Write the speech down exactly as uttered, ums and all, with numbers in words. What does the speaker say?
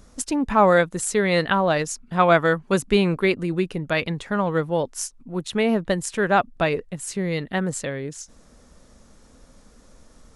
The resisting power of the Syrian allies, however, was being greatly weakened by internal revolts, which may have been stirred up by Assyrian emissaries.